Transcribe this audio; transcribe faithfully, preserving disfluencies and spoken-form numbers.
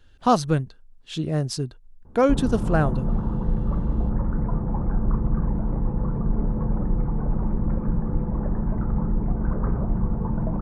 "Husband," she answered, "go to the flounder."